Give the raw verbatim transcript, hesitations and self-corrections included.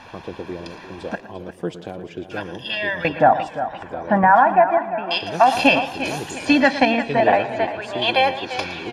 content of the element comes up on the first tab, which is general. Here we go. So now I get this beat. Okay, see the phase that I said we needed?